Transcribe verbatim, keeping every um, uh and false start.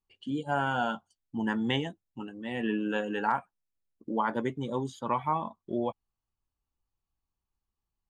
فيها منمية منمية لل- للعقل، وعجبتني قوي الصراحة.